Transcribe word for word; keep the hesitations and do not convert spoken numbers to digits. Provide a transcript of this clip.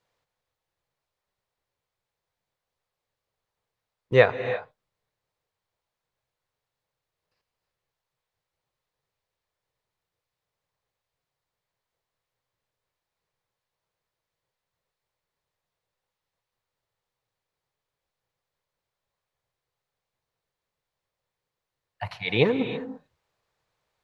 Yeah. Akkadian?